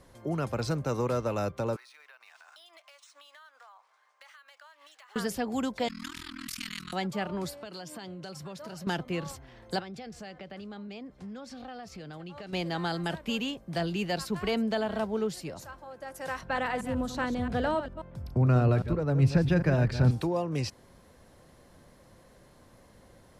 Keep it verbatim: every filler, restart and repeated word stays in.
una presentadora de la televisió iraniana. Us asseguro que no renunciarem a venjar-nos per la sang dels vostres màrtirs. La venjança que tenim en ment no es relaciona únicament amb el martiri del líder suprem de la revolució. Una lectura de missatge que accentua el misteri.